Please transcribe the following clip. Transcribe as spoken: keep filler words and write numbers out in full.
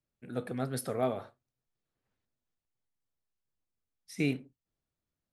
lo que más me estorbaba. Sí,